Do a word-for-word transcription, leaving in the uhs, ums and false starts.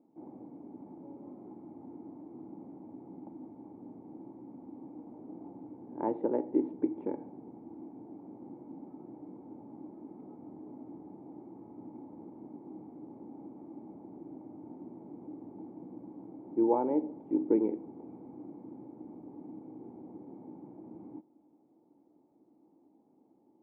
I select this picture. You want it, you bring it.